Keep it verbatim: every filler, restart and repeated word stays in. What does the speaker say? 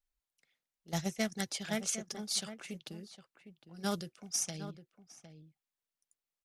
La réserve naturelle s'étend sur plus de au nord de Pont-Seille.